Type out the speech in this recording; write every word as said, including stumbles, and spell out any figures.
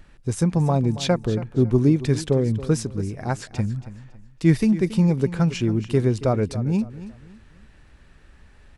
The simple-minded shepherd, who believed his story implicitly, asked him, "Do you think the king of the country would give his daughter to me?"